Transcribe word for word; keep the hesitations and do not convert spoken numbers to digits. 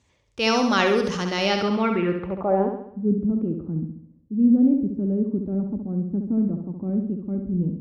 তেওঁ মাৰু ধানায়াগমৰ বিৰুদ্ধে কৰা যুদ্ধকেইখন, যিজনে পিছলৈ সোতৰশ পঞ্চাছৰ দশকৰ শেষৰ পিনে